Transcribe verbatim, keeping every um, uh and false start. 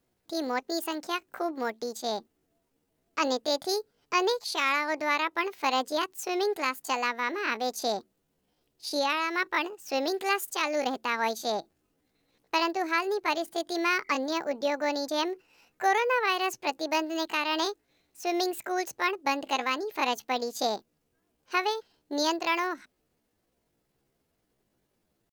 થી મોતની સંખ્યા ખૂબ મોટી છે અને તેથી અનેક શાળાઓ દ્વારા પણ ફરજિયાત સ્વિમિંગ ક્લાસ ચલાવવામાં આવે છે. શિયાળામાં પણ સ્વિમિંગ ક્લાસ ચાલુ રહેતા હોય છે. પરંતુ હાલની પરિસ્થિતિમાં અન્ય ઉદ્યોગોની જેમ કોરોના વાયરસ પ્રતિબંધને કારણે સ્વિમિંગ સ્કૂલ્સ પણ બંધ કરવાની ફરજ પડી છે. હવે નિયંત્રણો